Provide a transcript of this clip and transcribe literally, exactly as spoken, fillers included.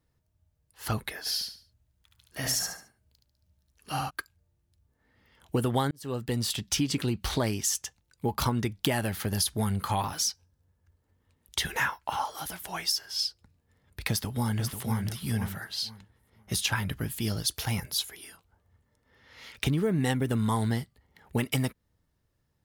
Focus. Listen. Look. Where the ones who have been strategically placed will come together for this one cause. Tune out all other voices, because the one who formed the universe is trying to reveal his plans for you. Can you remember the moment when in the